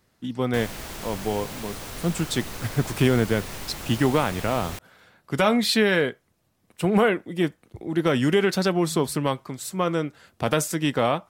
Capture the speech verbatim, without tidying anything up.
이번에 어, 뭐, 뭐 선출직 국회의원에 대한 비교가 아니라 그 당시에 정말 이게 우리가 유례를 찾아볼 수 없을 만큼 수많은 받아쓰기가